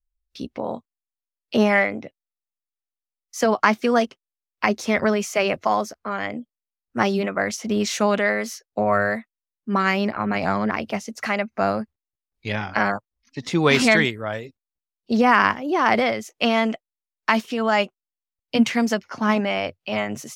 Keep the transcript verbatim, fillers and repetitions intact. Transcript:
people. And so I feel like I can't really say it falls on my university's shoulders or mine on my own. I guess it's kind of both. Yeah. Um, it's a two-way and, street, right? Yeah. Yeah, it is. And I feel like in terms of climate and